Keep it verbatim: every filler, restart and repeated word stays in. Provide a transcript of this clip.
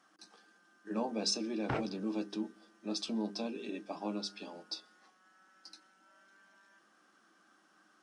Lamb a salué la voix de Lovato, l'instrumental et les paroles inspirantes.